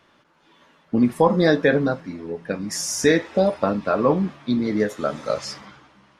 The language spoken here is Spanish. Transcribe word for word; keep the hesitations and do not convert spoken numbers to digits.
Uniforme alternativo: camiseta, pantalón y medias blancas.